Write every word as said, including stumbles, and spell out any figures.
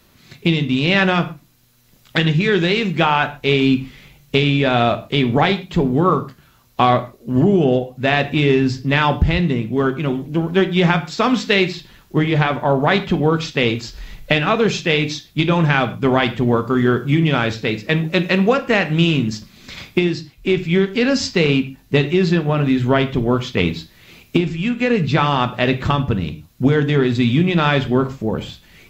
in Indiana, and here they've got a a uh, a right to work uh, rule that is now pending, where you know there, there, you have some states where you have our right to work states, and other states you don't have the right to work, or your unionized states. And and, and what that means is, if you're in a state that isn't one of these right to work states, if you get a job at a company where there is a unionized workforce,